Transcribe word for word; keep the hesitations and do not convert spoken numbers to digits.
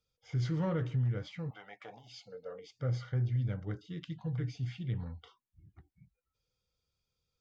C'est souvent l'accumulation de mécanismes dans l'espace réduit d'un boîtier qui complexifie les montres.